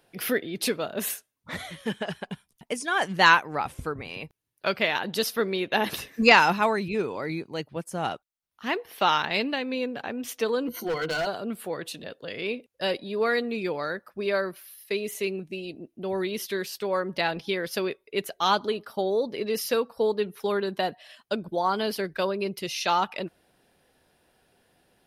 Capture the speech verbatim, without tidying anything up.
for each of us. It's not that rough for me. Okay, just for me then. Yeah, how are you? Are you, like, what's up? I'm fine. I mean, I'm still in Florida, unfortunately. Uh, you are in New York. We are facing the nor'easter storm down here, so it, it's oddly cold. It is so cold in Florida that iguanas are going into shock and